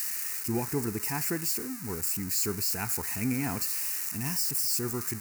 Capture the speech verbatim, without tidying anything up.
He walked over to the cash register, where a few service staff were hanging out, and asked if the server could